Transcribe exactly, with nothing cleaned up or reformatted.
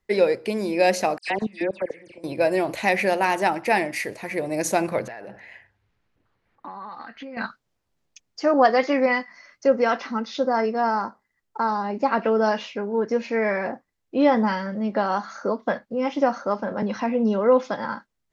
有给你一个小柑橘，或者是给你一个那种泰式的辣酱蘸着吃，它是有那个酸口在的。哦，这样。其实我在这边就比较常吃的一个呃亚洲的食物就是越南那个河粉，应该是叫河粉吧？你还是牛肉粉啊？